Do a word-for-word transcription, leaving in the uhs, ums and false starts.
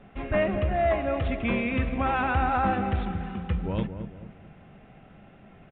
Pensei, não te quis mais.